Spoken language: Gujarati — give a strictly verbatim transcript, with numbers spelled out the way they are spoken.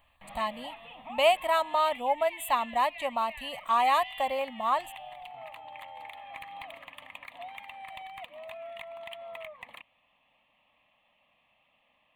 રાજધાની બેગ્રામમાં રોમન સામ્રાજ્યમાંથી આયાત કરેલ માલ